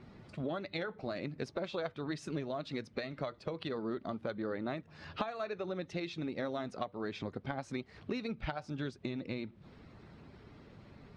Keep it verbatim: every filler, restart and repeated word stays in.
One airplane, especially after recently launching its Bangkok-Tokyo route on February ninth, highlighted the limitation in the airline's operational capacity, leaving passengers in a